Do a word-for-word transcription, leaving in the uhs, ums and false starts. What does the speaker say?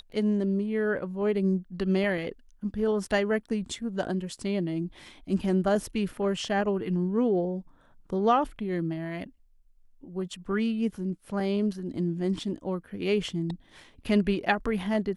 in the mere avoiding demerit, appeals directly to the understanding, and can thus be foreshadowed in rule, the loftier merit, which breathes and flames in invention or creation, can be apprehended